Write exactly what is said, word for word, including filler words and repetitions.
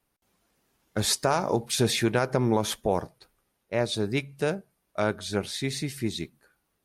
Està obsessionat amb l'esport, és addicte a exercici físic.